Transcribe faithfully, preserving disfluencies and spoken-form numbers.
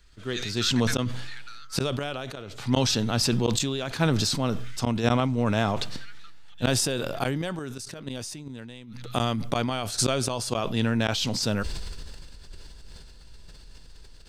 a great position with them. Said, oh, Brad, I got a promotion. I said, well, Julie, I kind of just want to tone down. I'm worn out. And I said, I remember this company, I seen their name um, by my office because I was also out in the International Center.